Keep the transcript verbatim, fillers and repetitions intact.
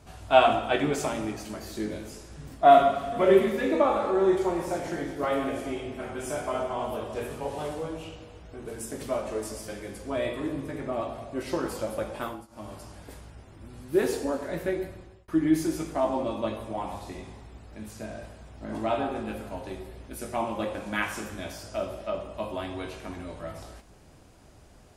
Um, I do assign these to my students. Um, but if you think about the early twentieth century writing as being kind of beset by a problem like difficult language, just think about Joyce's Finnegans Wake, or even think about you know, shorter stuff like Pound's poems. This work, I think, produces a problem of like quantity instead, right? Rather than difficulty. It's a problem of like the massiveness of, of, of language coming over us.